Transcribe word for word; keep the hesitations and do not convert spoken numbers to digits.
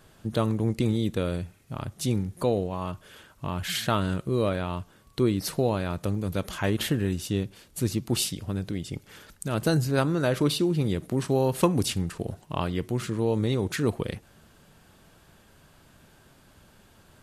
当中定义的啊净垢啊啊善恶呀、对错呀等等，在排斥着一些自己不喜欢的对境。那暂时咱们来说，修行也不是说分不清楚啊，也不是说没有智慧。